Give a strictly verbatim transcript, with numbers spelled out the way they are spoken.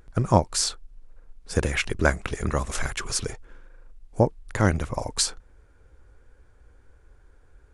"An ox," said Ashley blankly and rather fatuously. "What kind of ox?"